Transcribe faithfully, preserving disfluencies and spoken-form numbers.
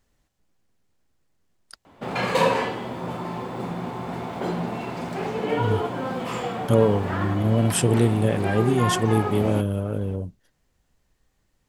مم. اه يعني هو انا في شغلي ال- العادي، شغلي بيبقى